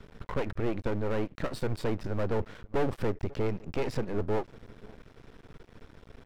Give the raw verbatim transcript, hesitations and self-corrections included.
quick break down the right, cuts inside to the middle, ball fed to Kent, gets into the box.